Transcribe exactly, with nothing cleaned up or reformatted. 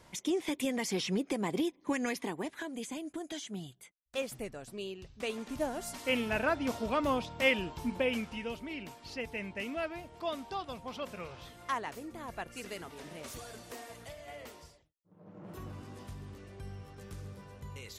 quince tiendas Schmidt de Madrid o en nuestra web homedesign punto schmidt. Este dos mil veintidós en la radio jugamos el veintidós mil setenta y nueve con todos vosotros. A la venta a partir de noviembre.